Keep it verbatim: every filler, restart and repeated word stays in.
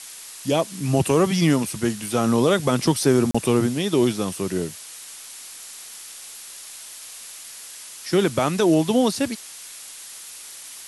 Ya motora biniyor musun peki düzenli olarak? Ben çok severim motora binmeyi de o yüzden soruyorum. Şöyle ben de oldum ama hep